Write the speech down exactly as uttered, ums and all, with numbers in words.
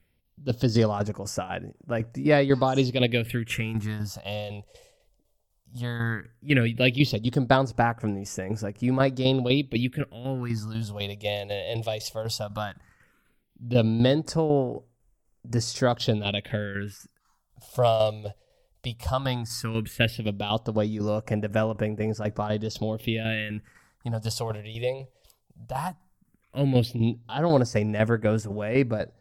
the physiological side. Like, yeah, your body's going to go through changes, and you're, you know, like you said, you can bounce back from these things. Like, you might gain weight, but you can always lose weight again, and, and vice versa. But the mental destruction that occurs from becoming so obsessive about the way you look and developing things like body dysmorphia and, you know, disordered eating, that almost, I don't want to say never goes away, but